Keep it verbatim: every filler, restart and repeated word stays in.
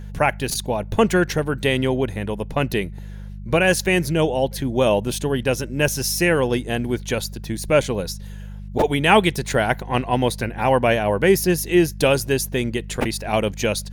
Practice squad punter Trevor Daniel would handle the punting. But as fans know all too well, the story doesn't necessarily end with just the two specialists. What we now get to track on almost an hour-by-hour basis is, does this thing get traced out of just